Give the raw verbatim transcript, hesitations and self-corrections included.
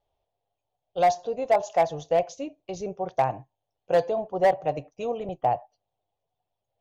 L'estudi dels casos d'èxit és important, però té un poder predictiu limitat.